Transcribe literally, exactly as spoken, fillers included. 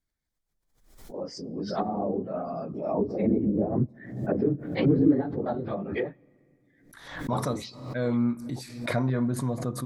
Aus den U S A oder aus ähnlichen Jahren. Also, ich muss mir ganz kurz anschauen, okay? Mach das. Ähm, ich kann dir ein bisschen was dazu